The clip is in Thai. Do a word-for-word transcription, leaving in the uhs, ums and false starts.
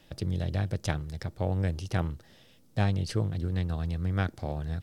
อาจจะมีรายได้ประจำนะครับเพราะว่าเงินที่ทำได้ในช่วงอายุน้อยๆเนี่ยไม่มากพอนะ